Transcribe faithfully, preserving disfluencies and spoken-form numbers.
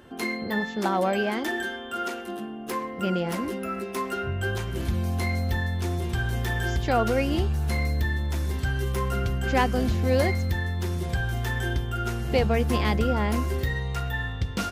ng flour yan. Ganyan. Strawberry. Dragon fruit. Favorite ni Adi yan.